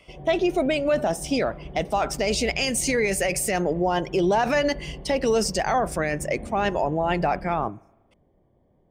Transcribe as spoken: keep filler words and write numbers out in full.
Thank you for being with us here at Fox Nation and Sirius X M one eleven. Take a listen to our friends at crime online dot com.